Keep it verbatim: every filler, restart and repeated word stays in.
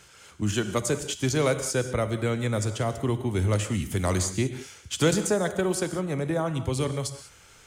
Už dvacet čtyři let se pravidelně na začátku roku vyhlašují finalisti. Čtveřice, na kterou se kromě mediální pozornost